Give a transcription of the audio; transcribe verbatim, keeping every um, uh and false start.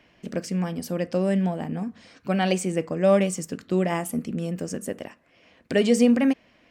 el próximo año, sobre todo en moda, ¿no? Con análisis de colores, estructuras, sentimientos, etcétera. Pero yo siempre me